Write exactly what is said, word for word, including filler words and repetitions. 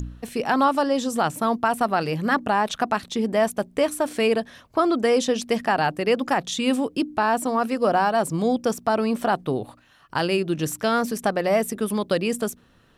A nova legislação passa a valer na prática a partir desta terça-feira, quando deixa de ter caráter educativo e passam a vigorar as multas para o infrator. A lei do descanso estabelece que os motoristas